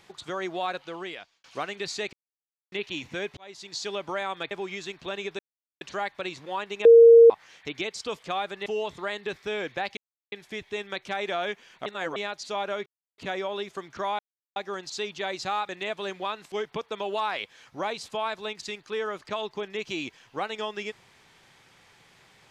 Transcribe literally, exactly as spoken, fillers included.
Looks very wide at the rear. Running to second, Nicky. Third placing, Scylla Brown. McEvil using plenty of the track, but he's winding up. He gets to Kyvan. Fourth, ran to third. Back in fifth, then Mikado. And they run outside, OK Ollie from Krieger and C J's Heart. And Neville in one swoop put them away. Race five lengths in clear of Colquhoun Nicky. Running on the